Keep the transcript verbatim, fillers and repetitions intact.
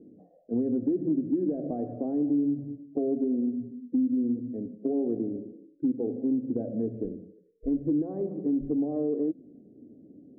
And we have a vision to do that by finding, folding, feeding, and forwarding people into that mission. And tonight and tomorrow and